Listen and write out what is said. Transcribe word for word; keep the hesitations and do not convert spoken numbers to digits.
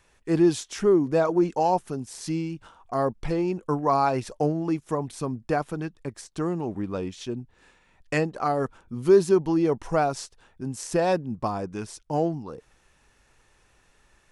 It is true that we often see our pain arise only from some definite external relation, and are visibly oppressed and saddened by this only.